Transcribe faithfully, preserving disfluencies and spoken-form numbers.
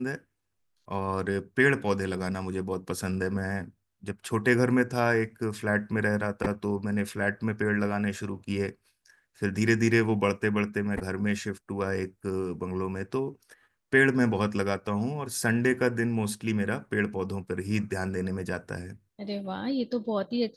है। और पेड़ पौधे लगाना मुझे बहुत पसंद है। मैं जब छोटे घर में था, एक फ्लैट में रह रहा था, तो मैंने फ्लैट में पेड़ लगाने शुरू किए। फिर धीरे धीरे वो बढ़ते बढ़ते मैं घर में शिफ्ट हुआ एक बंगलों में। तो पेड़ मैं बहुत लगाता हूँ, और संडे का दिन मोस्टली मेरा पेड़ पौधों पर ही ध्यान देने में जाता है। अरे वाह, ये तो बहुत ही